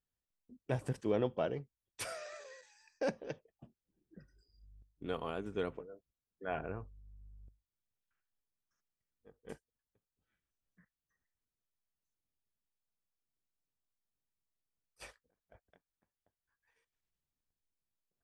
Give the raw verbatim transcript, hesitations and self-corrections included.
Las tortugas no paren. No, las tortugas ponen. Claro.